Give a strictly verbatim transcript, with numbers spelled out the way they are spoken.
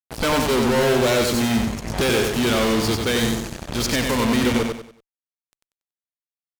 filmed the role as we did it. You know, it was a thing, just came from a meeting with